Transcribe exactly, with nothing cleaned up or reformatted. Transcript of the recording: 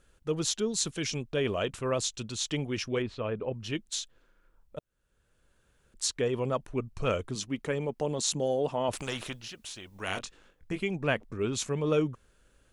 There was still sufficient daylight for us to distinguish wayside objects. It gave an upward perk as we came upon a small, half-naked gypsy brat picking blackberries from a low